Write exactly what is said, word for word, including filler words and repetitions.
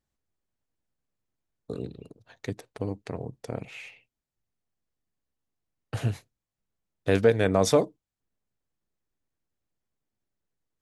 Mm, ¿Qué te puedo preguntar? ¿Es venenoso?